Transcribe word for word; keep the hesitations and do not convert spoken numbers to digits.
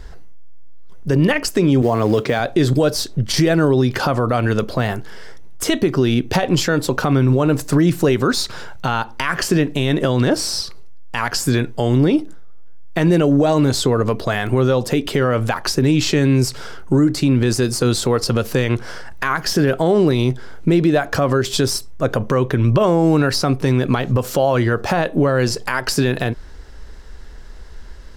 The next thing you want to look at is what's generally covered under the plan. Typically, pet insurance will come in one of three flavors, uh, accident and illness, accident only, and then a wellness sort of a plan where they'll take care of vaccinations, routine visits, those sorts of a thing. Accident only, maybe that covers just like a broken bone or something that might befall your pet, whereas accident and